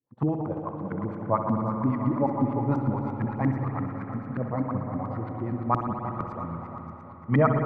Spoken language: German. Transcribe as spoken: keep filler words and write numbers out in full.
Vorfälle der Luftfahrtindustrie wie auch im Tourismus in Einzelhandel und in der Bankenbranche stehen Massenpakete an. Mehr